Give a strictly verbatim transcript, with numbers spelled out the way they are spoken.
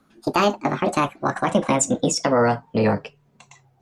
He died of a heart attack while collecting plants in East Aurora, New York.